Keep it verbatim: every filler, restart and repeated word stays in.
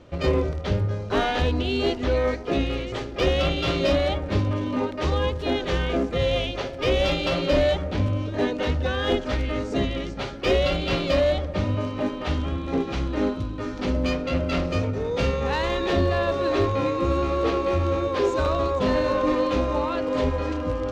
I need your kiss. Hey, yeah. What more can I say? Hey, yeah. And I can't resist. Hey, yeah. I'm in love with you. So tell me what to do.